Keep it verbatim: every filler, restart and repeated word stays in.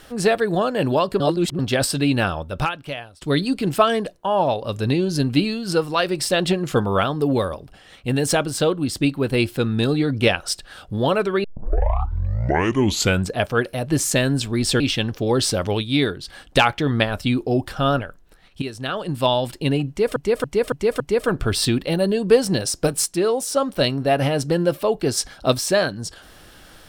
Greetings, everyone, and welcome to Longevity Now, the podcast where you can find all of the news and views of life extension from around the world. In this episode, we speak with a familiar guest, one of the reasons SENS effort at the SENS Research for several years, Doctor Matthew O'Connor. He is now involved in a different, different, different, different, different pursuit and a new business, but still something that has been the focus of SENS